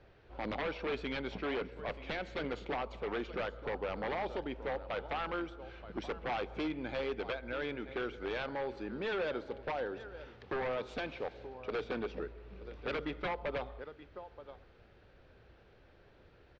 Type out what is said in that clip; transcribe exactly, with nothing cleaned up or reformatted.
on the horse racing industry of, of canceling the slots for racetrack program will also be felt by farmers who supply feed and hay, the veterinarian who cares for the animals, the myriad of suppliers who are essential to this industry. It'll be felt by the